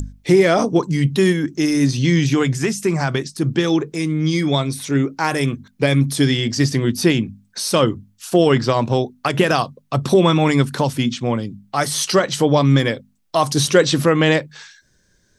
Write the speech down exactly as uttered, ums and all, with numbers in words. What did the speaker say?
Here, what you do is use your existing habits to build in new ones through adding them to the existing routine. So, for example, I get up, I pour my morning of coffee each morning. I stretch for one minute. After stretching for a minute,